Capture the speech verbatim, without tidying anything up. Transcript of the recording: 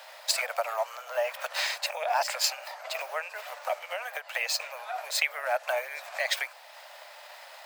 to get a better run in the legs. But you know, Atlas, and you know, we're in, we're, probably, we're in a good place, and we'll, we'll see where we're at now next week.